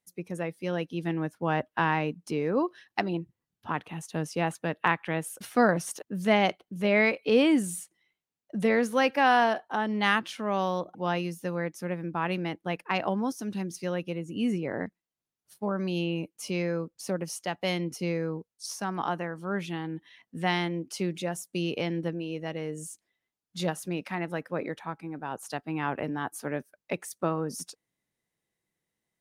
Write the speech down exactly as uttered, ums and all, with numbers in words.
because I feel like even with what I do, I mean, podcast host, yes, but actress first, that there is, there's like a, a natural, well, I use the word sort of embodiment. Like I almost sometimes feel like it is easier for me to sort of step into some other version than to just be in the me that is just me, kind of like what you're talking about, stepping out in that sort of exposed